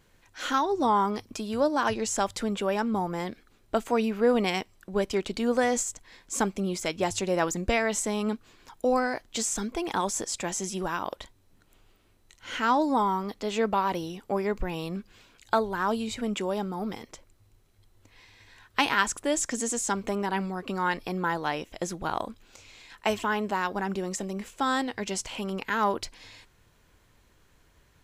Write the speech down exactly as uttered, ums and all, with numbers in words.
How long do you allow yourself to enjoy a moment before you ruin it with your to-do list, something you said yesterday that was embarrassing, or just something else that stresses you out? How long does your body or your brain allow you to enjoy a moment? I ask this because this is something that I'm working on in my life as well. I find that when I'm doing something fun or just hanging out,